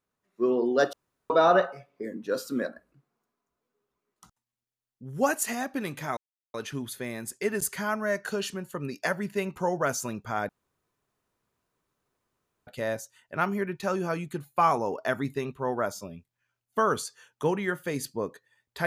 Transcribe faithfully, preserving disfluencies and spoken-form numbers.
We'll let you know about it here in just a minute. What's happening, College Hoops fans? It is Conrad Cushman from the Everything Pro Wrestling Podcast, and I'm here to tell you how you can follow Everything Pro Wrestling. First, go to your Facebook, type